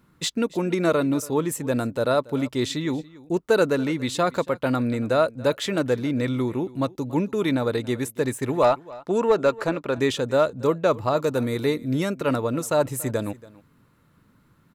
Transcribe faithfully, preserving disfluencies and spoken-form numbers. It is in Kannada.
ವಿಷ್ಣುಕುಂಡಿನರನ್ನು ಸೋಲಿಸಿದ ನಂತರ ಪುಲಿಕೇಶಿಯು ಉತ್ತರದಲ್ಲಿ ವಿಶಾಖಪಟ್ಟಣಂನಿಂದ ದಕ್ಷಿಣದಲ್ಲಿ ನೆಲ್ಲೂರು ಮತ್ತು ಗುಂಟೂರಿನವರೆಗೆ ವಿಸ್ತರಿಸಿರುವ ಪೂರ್ವ ದಖ್ಖನ್ ಪ್ರದೇಶದ ದೊಡ್ಡ ಭಾಗದ ಮೇಲೆ ನಿಯಂತ್ರಣವನ್ನು ಸಾಧಿಸಿದನು.